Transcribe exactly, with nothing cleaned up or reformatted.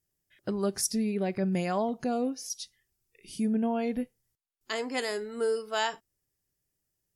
It looks to be like a male ghost, humanoid. I'm gonna move up